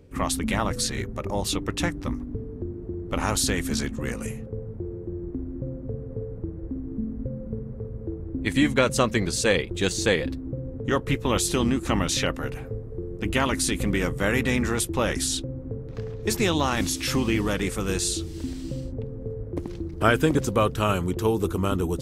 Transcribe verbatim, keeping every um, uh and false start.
across the galaxy, but also protect them. But how safe is it really? If you've got something to say, just say it. Your people are still newcomers, Shepard. The galaxy can be a very dangerous place. Is the Alliance truly ready for this? I think it's about time we told the Commander what's